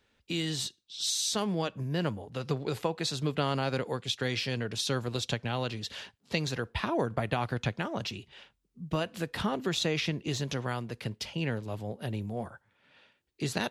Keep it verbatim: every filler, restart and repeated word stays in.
is somewhat minimal. The, the, the focus has moved on either to orchestration or to serverless technologies, things that are powered by Docker technology. But the conversation isn't around the container level anymore. Is that